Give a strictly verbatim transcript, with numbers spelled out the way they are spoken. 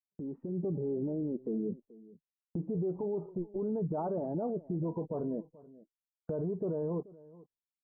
Tuition तो भेजना ही नहीं चाहिए, क्योंकि देखो वो स्कूल में जा रहे हैं ना, वो चीजों को पढ़ने कर ही तो रहे हो।